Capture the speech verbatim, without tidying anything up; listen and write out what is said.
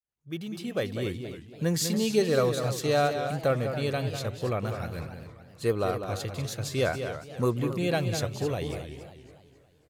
बिदिन्थि बायदियै, नोंसिनि गेजेराव सासेया इन्टारनेटनि रां हिसाबखौ लानो हागोन, जेब्ला फारसेथिं सासेया मोब्लिबनि रां हिसाबखौ लायो।